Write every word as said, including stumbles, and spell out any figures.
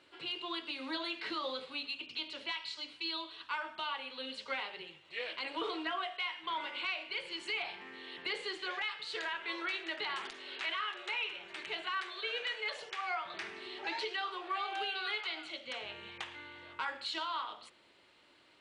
People, it'd be really cool if we get to actually feel our body lose gravity. Yeah. And we'll know at that moment, hey, this is it. This is the rapture I've been reading about. And I made it because I'm leaving this world. But you know, the world we live in today, our jobs,